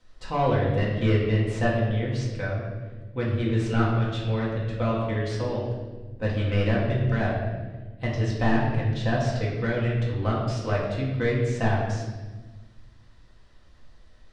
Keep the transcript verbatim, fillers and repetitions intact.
taller than he had been seven years ago, when he was not much more than twelve years old, but he made up in breadth, and his back and chest had grown into lumps like two great sacks.